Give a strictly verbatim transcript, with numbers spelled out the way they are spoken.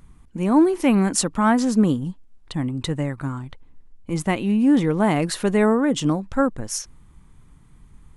The only thing that surprises me," turning to their guide, "is that you use your legs for their original purpose."